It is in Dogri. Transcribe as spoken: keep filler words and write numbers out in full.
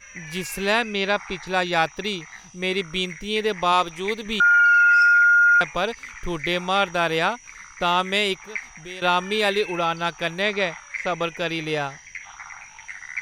जिसलै मेरा पिछला यात्री मेरी विनतियें दे बावजूद बी पर ठुड्डे मारदा रेहा तां में इक बेरामी आह्‌ली उड़ाना कन्नै गै सबर करी लेआ।